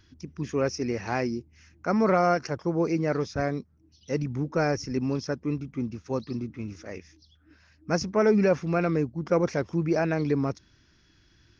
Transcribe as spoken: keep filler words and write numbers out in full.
ke puso ya selehae ka mora tlhatlhobo e nyarosang ya dibuka selemong sa twenty twenty-four twenty twenty-five. Masepala o ile a fumana maikutlo a bohlahlobi a nang le